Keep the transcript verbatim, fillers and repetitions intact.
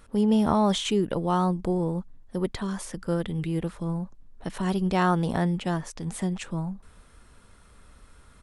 We may all shoot a wild bull that would toss the good and beautiful by fighting down the unjust and sensual.